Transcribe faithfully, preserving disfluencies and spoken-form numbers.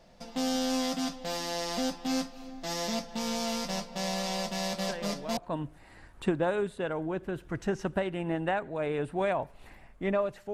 Welcome to those that are with us participating in that way as well. You know, it's